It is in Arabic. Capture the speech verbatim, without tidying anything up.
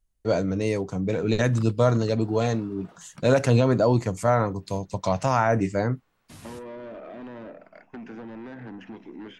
بقى المانيه، وكان بيلعب ولعب ضد بايرن جاب اجوان و... لا لا كان جامد قوي، كان فعلا كنت توقعتها عادي فاهم. هو انا كنت اتمناها، مش مت... مش